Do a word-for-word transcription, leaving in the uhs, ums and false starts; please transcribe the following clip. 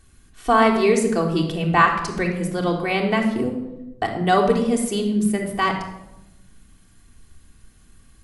Five years ago he came back to bring his little grandnephew, but nobody has seen him since that